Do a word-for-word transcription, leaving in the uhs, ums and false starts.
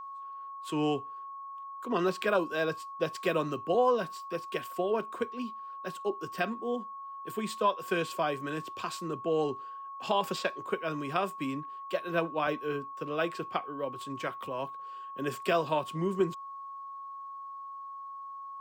So, come on, let's get out there. Let's let's get on the ball. Let's let's get forward quickly. Let's up the tempo. If we start the first five minutes passing the ball half a second quicker than we have been, getting it out wide to, to the likes of Patrick Robertson, Jack Clark, and if Gelhardt's movement